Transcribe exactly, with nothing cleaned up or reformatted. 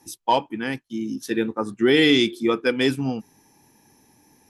pop, né? Que seria, no caso, Drake, ou até mesmo